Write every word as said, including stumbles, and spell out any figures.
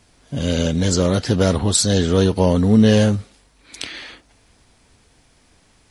نظارت بر حسن اجرای قانون